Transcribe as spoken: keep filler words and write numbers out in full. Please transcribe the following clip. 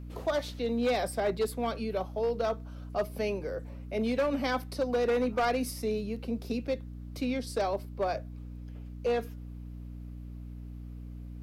question, yes, I just want you to hold up a finger. And you don't have to let anybody see. You can keep it to yourself. But if